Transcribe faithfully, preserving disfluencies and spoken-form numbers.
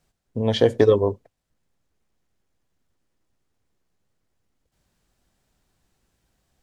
انا شايف كده برضه.